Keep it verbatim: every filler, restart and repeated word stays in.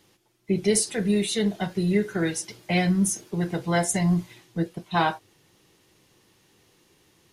The distribution of the Eucharist ends with a blessing with the Papa.